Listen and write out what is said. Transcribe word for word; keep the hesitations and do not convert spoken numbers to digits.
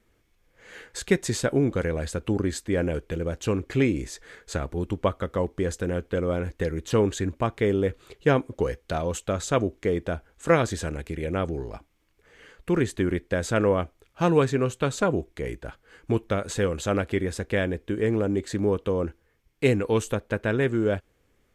Sketsissä unkarilaista turistia näyttelevä John Cleese saapuu tupakkakauppiasta näyttelevän Terry Jonesin pakeille ja koettaa ostaa savukkeita fraasisanakirjan avulla. Turisti yrittää sanoa, haluaisin ostaa savukkeita, mutta se on sanakirjassa käännetty englanniksi muotoon, en osta tätä levyä,